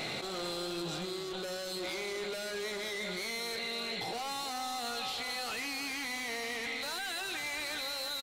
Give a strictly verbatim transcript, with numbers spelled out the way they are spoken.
أنزل إليهم خاشعين لله